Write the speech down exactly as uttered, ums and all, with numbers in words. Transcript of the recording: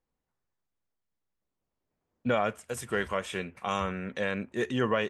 No, that's, that's a great question. Um, and it, you're right.